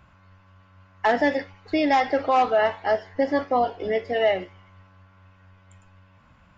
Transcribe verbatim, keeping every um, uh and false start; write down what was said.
Alexander Cleland took over as principal in the interim.